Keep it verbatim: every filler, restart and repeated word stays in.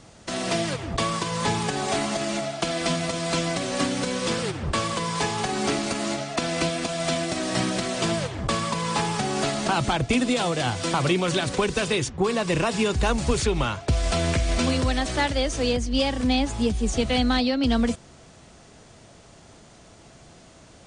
A partir de ahora, abrimos las puertas de Escuela de Radio Campus Suma. Muy buenas tardes, hoy es viernes diecisiete de mayo, mi nombre es...